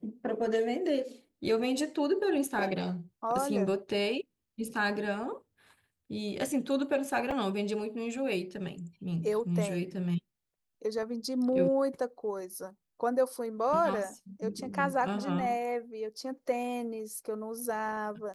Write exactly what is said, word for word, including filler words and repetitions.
para poder vender. E eu vendi tudo pelo Instagram. Assim, Olha, botei Instagram e, assim, tudo pelo Instagram não. Eu vendi muito no Enjoei também. Minto, eu no Enjoei tenho. também. Eu já vendi Eu, muita coisa. Quando eu fui embora, nossa, eu tinha casaco de aham. neve, eu tinha tênis que eu não usava.